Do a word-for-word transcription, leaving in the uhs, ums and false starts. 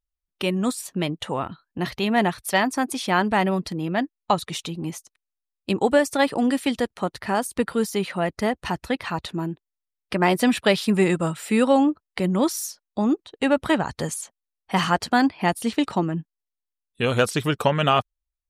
Genussmentor, nachdem er nach zweiundzwanzig Jahren bei einem Unternehmen ausgestiegen ist. Im Oberösterreich Ungefiltert Podcast begrüße ich heute Patrick Hartmann. Gemeinsam sprechen wir über Führung, Genuss und über Privates. Herr Hartmann, herzlich willkommen. Ja, herzlich willkommen auch.